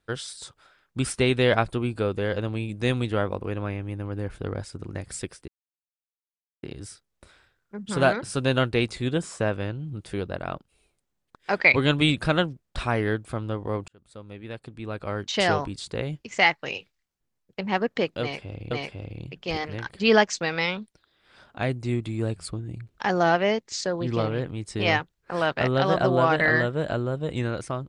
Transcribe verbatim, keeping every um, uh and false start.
first. We stay there after we go there, and then we then we drive all the way to Miami, and then we're there for the rest of the next six days. Mm-hmm. So that so then on day two to seven, let's figure that out. Okay. We're gonna be kind of tired from the road trip, so maybe that could be like our chill, chill beach day. Exactly. We can have a picnic. Okay, okay. Again, picnic. Do you like swimming? I do. Do you like swimming? I love it. So we you can. love it? Me too. Yeah, I love it. I love, I love it. the I love water. It. I love it. I love it. You know that song?